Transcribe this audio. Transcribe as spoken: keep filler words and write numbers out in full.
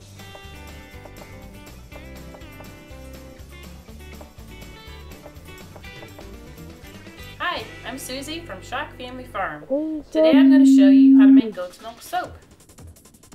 Hi, I'm Susie from Shock Family Farm. Today I'm going to show you how to make goat's milk soap.